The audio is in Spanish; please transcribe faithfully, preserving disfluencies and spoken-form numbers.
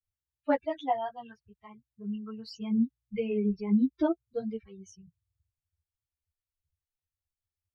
Fue trasladada al Hospital Domingo Luciani de El Llanito, donde falleció.